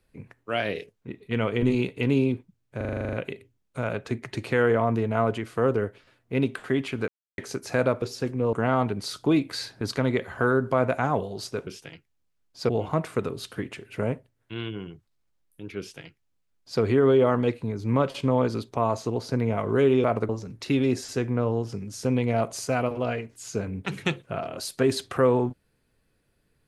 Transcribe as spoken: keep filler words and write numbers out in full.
Right. You know, any any uh, uh, to to carry on the analogy further, any creature that sticks its head up a signal ground and squeaks is going to get heard by the owls that Interesting. So we'll hunt for those creatures, right? Mm, interesting. So here we are making as much noise as possible, sending out radio out of the hills and T V signals and sending out satellites and uh, space probes